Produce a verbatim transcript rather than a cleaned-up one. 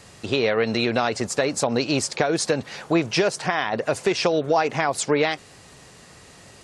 Here in the United States on the East Coast, and we've just had official White House reaction.